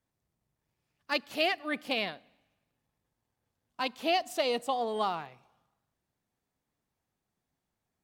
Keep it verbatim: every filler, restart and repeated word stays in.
I can't recant. I can't say it's all a lie.